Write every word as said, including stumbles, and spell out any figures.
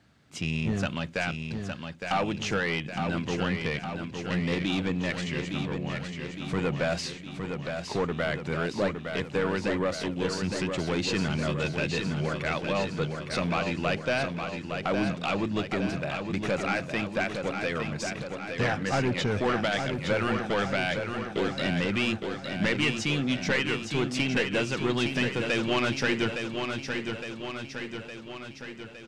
Yeah. Something like that. Yeah. Something like that. I would trade I would number trade, one pick, number one, and maybe even next year's number one for the best for the best quarterback. There, like if there was a Russell Wilson situation, I know that that didn't work out well, but somebody like that, I would I would look into that because I think that's what they are missing. Yeah, I do too. Quarterback, a veteran quarterback, and maybe maybe a team you trade it to a team that doesn't really think that they want to trade their they want to trade their they want to trade their they want to trade their